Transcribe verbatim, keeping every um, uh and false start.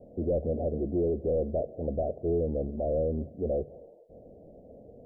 the government having to deal with going back from the back room and my own, you know,